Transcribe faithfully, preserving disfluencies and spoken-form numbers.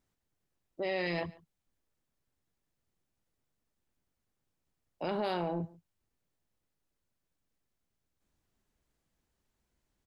É, aham.